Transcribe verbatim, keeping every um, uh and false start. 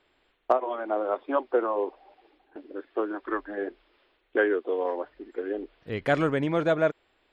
algo de navegación, pero esto yo creo que, que ha ido todo bastante bien. Eh, Carlos, venimos de hablar